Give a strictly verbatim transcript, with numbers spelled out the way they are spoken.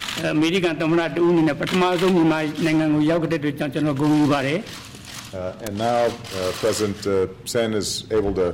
အမေရိကန်သမ္မတတူအနေနဲ့ပထမဆုံးမြန်မာနိုင်ငံကိုရောက်တဲ့အတွက်ကြောင့်ကျွန်တော်ဂုဏ်ယူပါတယ်And now uh, President uh, Sen is able to